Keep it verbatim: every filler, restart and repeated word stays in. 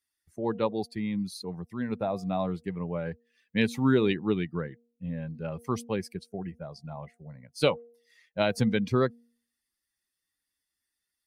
four doubles teams, over three hundred thousand dollars given away. I mean, it's really, really great. And uh, first place gets forty thousand dollars for winning it. So uh, it's in Ventura,